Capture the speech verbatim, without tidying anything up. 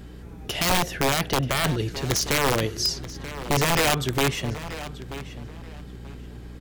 Kenneth reacted badly to the steroids. He's under observation.